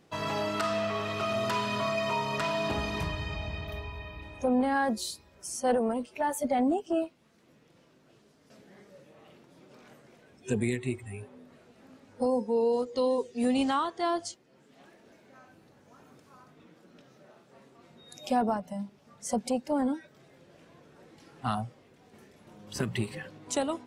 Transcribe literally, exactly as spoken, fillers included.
तुमने आज सर उमर की क्लास अटेंड नहीं की? तबीयत ठीक नहीं। ओहो, तो यूनी ना आते आज? क्या बात है, सब ठीक तो है ना? हाँ सब ठीक है। चलो